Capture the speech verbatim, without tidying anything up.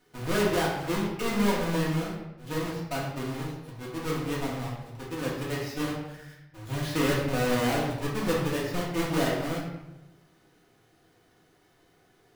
regarder énormément James Pantelis, du côté de l'environnement, du côté de la direction du C F Montréal, du côté de la direction également